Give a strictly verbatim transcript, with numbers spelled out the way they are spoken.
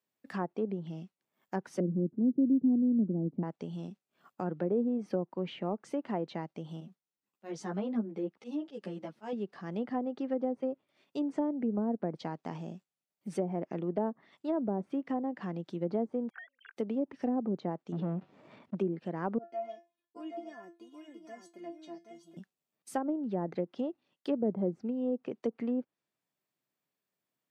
کھاتے بھی ہیں، اکثر ہوٹلوں سے بھی کھانے منگوائے جاتے ہیں اور بڑے ہی ذوق و شوق سے کھائے جاتے ہیں۔ پر سامعین، ہم دیکھتے ہیں کہ کئی دفعہ یہ کھانے کھانے کی وجہ سے انسان بیمار پڑ جاتا ہے۔ زہر آلودہ یا باسی کھانا کھانے کی وجہ سے طبیعت خراب ہو جاتی ہے، دل خراب ہوتا ہے، الٹیاں آتی ہیں اور دست لگ جاتے ہیں۔ سامعین، یاد رکھیں کہ بدہضمی ایک تکلیف